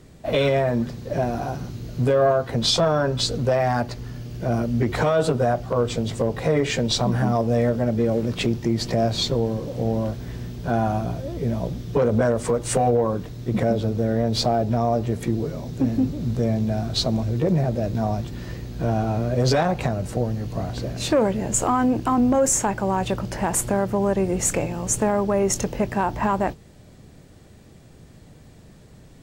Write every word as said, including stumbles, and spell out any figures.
And uh, there are concerns that uh, because of that person's vocation, somehow they are going to be able to cheat these tests or, or uh, you know, put a better foot forward because of their inside knowledge, if you will, than, than uh, someone who didn't have that knowledge. Uh, is that accounted for in your process? Sure it is. On, on most psychological tests, there are validity scales. There are ways to pick up how that